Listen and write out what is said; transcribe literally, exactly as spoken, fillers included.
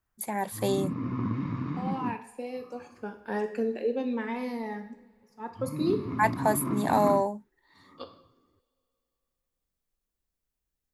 انت عارفاه؟ اه عارفاه تحفة. آه، كان تقريبا معاه سعاد حسني. سعاد حسني، اه.